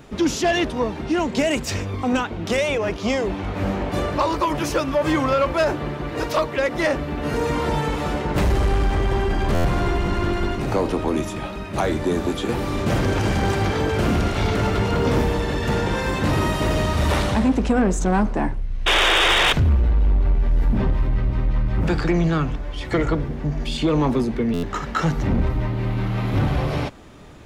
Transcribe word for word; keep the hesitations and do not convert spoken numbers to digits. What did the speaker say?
Dusjer, toi! You don't get it. I'm not gay like you. Alle kommer til å skjønne hva vi gjorde der oppe. Det takler jeg ikke. Caută poliția. Ai idee de ce? I think the killer is still out there. Pe criminal. Și cred că și el m-a văzut pe mine. Căcat.